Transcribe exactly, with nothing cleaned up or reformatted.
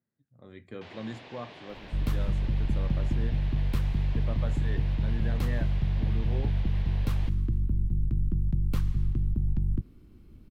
Avec euh, plein d'espoir, tu vois, je me suis dit, ah, ça, peut-être ça va passer. C'est pas passé l'année dernière pour l'Euro.